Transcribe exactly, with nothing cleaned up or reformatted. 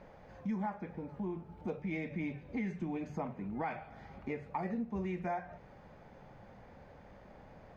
you have to conclude the P A P is doing something right. If I didn't believe that,